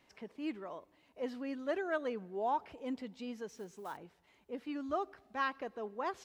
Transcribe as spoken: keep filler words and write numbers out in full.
Cathedral is we literally walk into Jesus's life. If you look back at the west